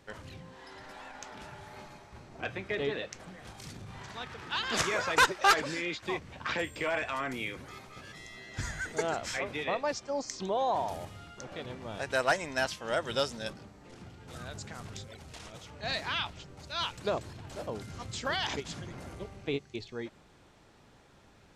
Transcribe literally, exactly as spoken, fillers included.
I think I did it. Like the... ah! Yes, I, I managed to. I got it on you. Uh, I did why it. Why am I still small? Okay, never mind. That lightning lasts forever, doesn't it? Yeah, that's compensating too much. Hey, ouch! Stop! No, no. I'm trapped. Don't face rate.